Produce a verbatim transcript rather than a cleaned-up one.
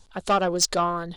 I thought I was gone.